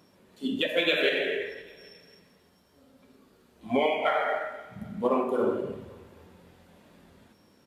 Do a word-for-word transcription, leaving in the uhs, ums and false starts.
ci jafe-jafe moom ak borom këram